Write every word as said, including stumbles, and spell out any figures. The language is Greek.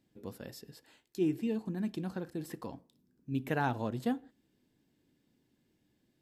υποθέσεις. Και οι δύο έχουν ένα κοινό χαρακτηριστικό. Μικρά αγόρια